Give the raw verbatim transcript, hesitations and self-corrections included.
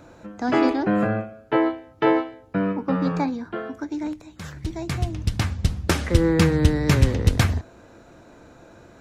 どうする？お首痛いよ。お首が痛い。お首が痛い。ぐー。